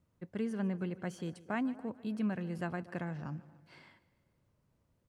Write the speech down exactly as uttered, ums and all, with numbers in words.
призваны были посеять панику и деморализовать горожан.